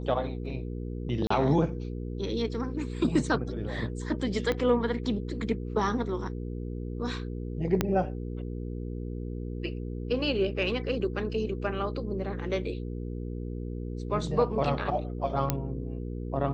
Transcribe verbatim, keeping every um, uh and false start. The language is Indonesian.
coy di laut. Iya iya cuman satu satu juta kilometer kubik itu gede banget loh Kak. Wah. Ya gede lah. Ini deh kayaknya kehidupan kehidupan laut tuh beneran ada deh. SpongeBob mungkin orang, ada. Orang orang